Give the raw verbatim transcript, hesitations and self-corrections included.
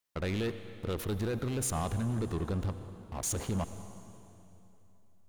കടയിലെ റെഫ്രിജറേറ്ററിലെ സാധനങ്ങളുടെ ദുർഗന്ധം അസഹ്യമാണ്.